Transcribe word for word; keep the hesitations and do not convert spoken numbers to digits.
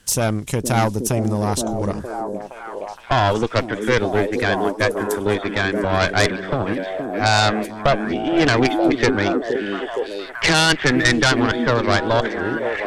Um, curtailed the team in the last quarter? Oh, look, I'd prefer to lose a game like that than to lose a game by eighty points. Um, but, you know, we, we certainly can't and, and don't want to celebrate losses.